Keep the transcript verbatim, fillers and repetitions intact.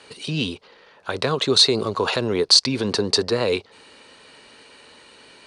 E. I doubt you're seeing Uncle Henry at Steventon today.